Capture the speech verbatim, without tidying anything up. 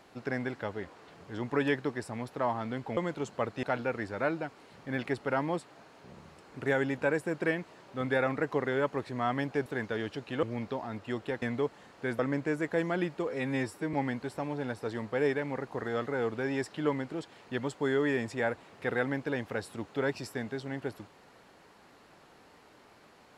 El Tren del Café. Es un proyecto que estamos trabajando en kilómetros partiendo Caldas-Risaralda, en el que esperamos rehabilitar este tren, donde hará un recorrido de aproximadamente treinta y ocho kilómetros junto a Antioquia, desde, desde Caimalito. En este momento estamos en la estación Pereira, hemos recorrido alrededor de diez kilómetros y hemos podido evidenciar que realmente la infraestructura existente es una infraestructura